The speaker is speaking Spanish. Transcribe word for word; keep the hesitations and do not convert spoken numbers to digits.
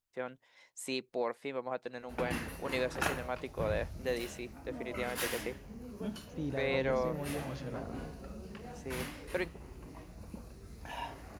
Sí, por fin vamos a tener un buen universo cinemático de, de D C, definitivamente que sí. Sí, la pero... verdad, estoy muy emocionado. Sí, pero